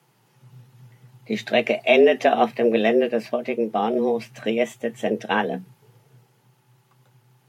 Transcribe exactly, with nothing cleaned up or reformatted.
Die Strecke endete auf dem Gelände des heutigen Bahnhofs Trieste Centrale.